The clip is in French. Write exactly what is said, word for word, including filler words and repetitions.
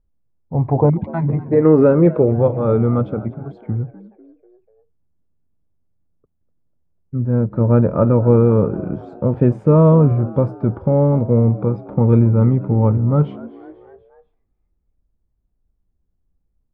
On pourrait même inviter nos amis pour voir euh, le match avec nous, si tu veux. D'accord, allez. Alors, euh, on fait ça. Je passe te prendre. On passe prendre les amis pour voir le match.